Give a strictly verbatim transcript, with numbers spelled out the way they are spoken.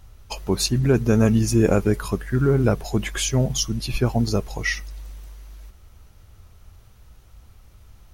Possible d'analyser avec recul la production sous différentes approches.